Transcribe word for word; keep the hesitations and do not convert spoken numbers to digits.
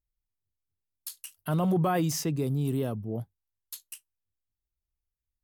Anọ mụbaa ise ga-enye iri abụọ.